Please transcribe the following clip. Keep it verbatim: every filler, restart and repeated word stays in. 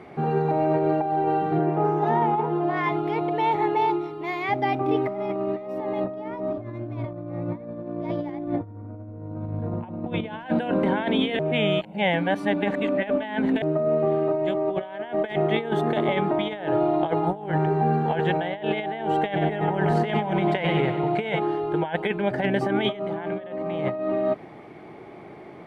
Market में हमें नया बैटरी खरीदते समय क्या ध्यान में रखना है, क्या याद रखना? आपको याद और ध्यान ये रखिए वैसे देखिए जो पुराना बैटरी है उसका एम्पियर और वोल्ट और जो नया ले रहे हैं उसका एम्पियर वोल्ट सेम होनी चाहिए। ओके, तो मार्केट में खरीदने समय ये ध्यान में रखनी है।